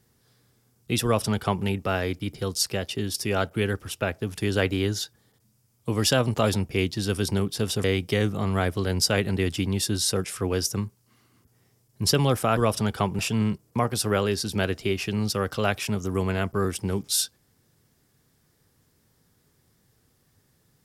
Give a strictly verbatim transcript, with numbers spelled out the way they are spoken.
These were often accompanied by detailed sketches to add greater perspective to his ideas. Over seven thousand pages of his notes have surveyed give unrivaled insight into a genius's search for wisdom. In similar fashion, often accompanying Marcus Aurelius' Meditations are a collection of the Roman emperor's notes.